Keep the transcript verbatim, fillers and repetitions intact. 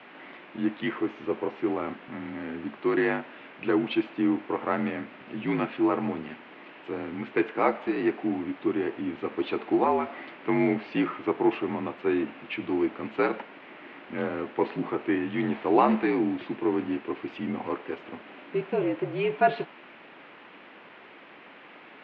яких ось запросила Вікторія для участі у програмі «Юна філармонія». Це мистецька акція, яку Вікторія і започаткувала, тому всіх запрошуємо на цей чудовий концерт послухати юні таланти у супроводі професійного оркестру. Вікторія, тоді перше